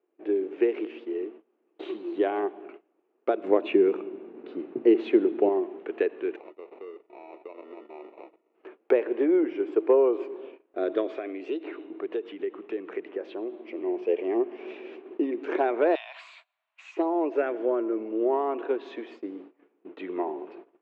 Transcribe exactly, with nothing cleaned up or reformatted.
de vérifier qu'il n'y a pas de voiture qui est sur le point peut-être de perdu, je suppose, euh, dans sa musique, ou peut-être il écoutait une prédication, je n'en sais rien. Il traverse sans avoir le moindre souci du monde.